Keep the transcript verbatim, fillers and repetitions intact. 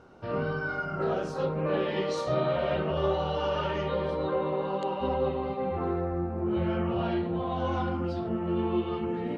As the place where I was born, where I want to be.